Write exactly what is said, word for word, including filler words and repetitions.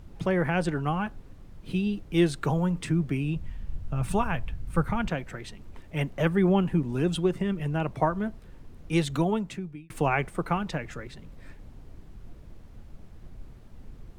player has it or not, he is going to be uh, flagged for contact tracing. And everyone who lives with him in that apartment is going to be flagged for contact tracing.